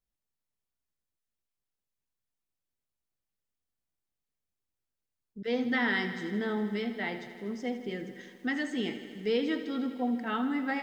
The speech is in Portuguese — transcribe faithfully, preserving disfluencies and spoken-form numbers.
Verdade, não, verdade, com certeza. Mas assim, veja tudo com calma e vai